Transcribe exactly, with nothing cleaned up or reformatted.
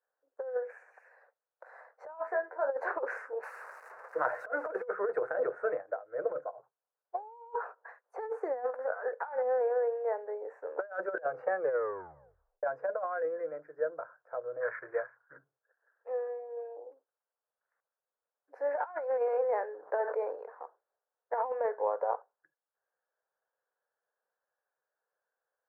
就是《肖申克的救赎》。对吧？《肖申克的救赎》是九三九四年的，没那么早。哦，千禧年不是二零零零年的意思吗？对啊，就两千年，两千到二零一零年之间吧，差不多那个时间。嗯。嗯，这是二零零零年的电影哈，然后美国的。